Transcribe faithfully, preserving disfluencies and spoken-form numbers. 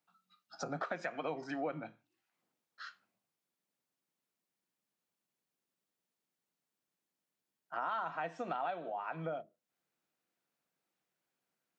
真的快想不到东西问了。啊，还是拿来玩的。